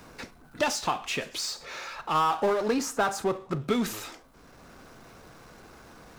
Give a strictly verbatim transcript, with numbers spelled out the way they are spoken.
desktop chips. Uh, or at least that's what the Booth